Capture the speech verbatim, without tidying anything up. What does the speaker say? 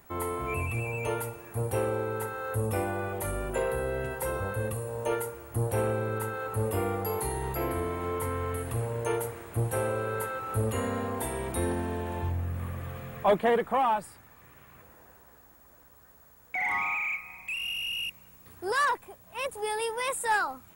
Okay to cross. Look, it's Willie Whistle.